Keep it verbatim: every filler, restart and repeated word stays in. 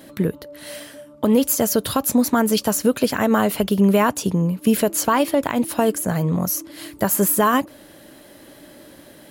blöd. Und nichtsdestotrotz muss man sich das wirklich einmal vergegenwärtigen, wie verzweifelt ein Volk sein muss, dass es sagt,